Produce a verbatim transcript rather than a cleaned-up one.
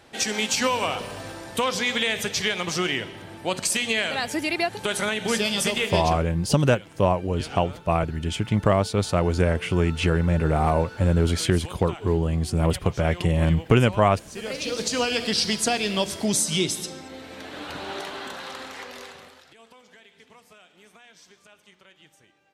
Чумичева тоже является членом жюри. Вот Ксения, то есть она не будет сидеть. And some of that thought was helped by the redistricting process. I was actually gerrymandered out, and then there was a series of court rulings, and I was put back in. But in that process, человек из Швейцарии, но вкус есть.